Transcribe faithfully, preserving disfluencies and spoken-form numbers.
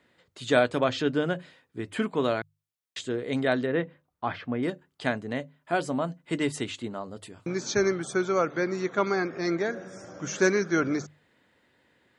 Ticarete başladığını ve Türk olarak aştığı engelleri aşmayı kendine her zaman hedef seçtiğini anlatıyor. Nietzsche'nin bir sözü var. Beni yıkamayan engel güçlenir diyor Nietzsche.